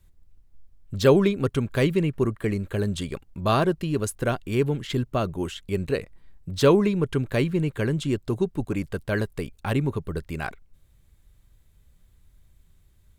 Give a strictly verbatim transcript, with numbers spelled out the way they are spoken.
ஜவுளி மற்றும் கைவினைப் பொருட்களின் களஞ்சியம் பாரதிய வஸ்திரா ஏவம் ஷில்பா கோஷ் என்ற ஜவுளி மற்றும் கைவினை களஞ்சியத் தொகுப்பு குறித்த தளத்தை அறிமுகப்படுத்தினார்.